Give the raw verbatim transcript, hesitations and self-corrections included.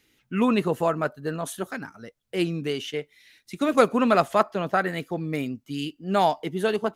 l'unico format del nostro canale. E invece, siccome qualcuno me l'ha fatto notare nei commenti, no, episodio quattro